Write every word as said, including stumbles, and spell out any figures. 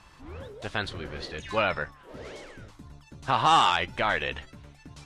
Defense will be boosted. Whatever. Haha, I guarded.